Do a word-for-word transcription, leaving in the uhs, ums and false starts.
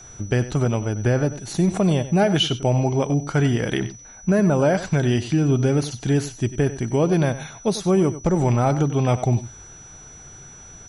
Beethovenove devet simfonije najviše pomogla u karijeri. Naime, Lehner je hiljadu devetsto trideset pete. godine osvojio prvu nagradu na kompozitorskoj